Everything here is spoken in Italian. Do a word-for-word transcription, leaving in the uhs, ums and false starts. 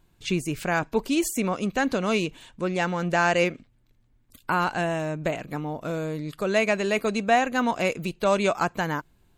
Cisi fra pochissimo. Intanto noi vogliamo andare a eh, Bergamo. Eh, il collega dell'Eco di Bergamo è Vittorio Attanà.